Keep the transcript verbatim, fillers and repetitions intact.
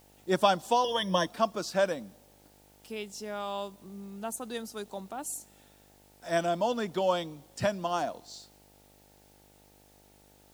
If I'm following my compass heading, keď uh, nasledujem svoj kompas, and I'm only going ten miles,